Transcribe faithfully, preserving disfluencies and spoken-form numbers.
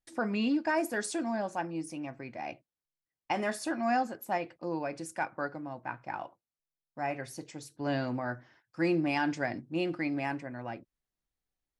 for me, you guys, there's certain oils I'm using every day. And there's certain oils, it's like, oh, I just got bergamot back out, right? Or citrus bloom or green mandarin. Me and green mandarin are like